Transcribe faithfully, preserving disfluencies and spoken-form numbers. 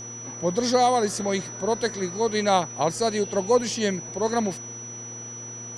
Podržavali smo ih proteklih godina, ali sad i u trogodišnjem programu